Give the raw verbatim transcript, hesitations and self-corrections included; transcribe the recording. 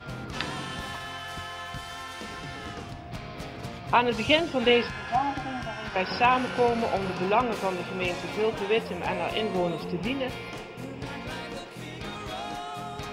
Aan het begin van deze vergadering, waarin wij samenkomen om de belangen van de gemeente Vult-de-Wittem en haar inwoners te dienen,